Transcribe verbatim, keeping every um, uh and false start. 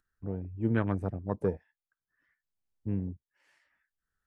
그래, 유명한 사람 어때? 음,